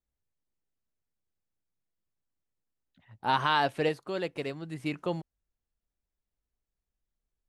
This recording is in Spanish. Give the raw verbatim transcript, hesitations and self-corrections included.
Ajá, fresco le queremos decir como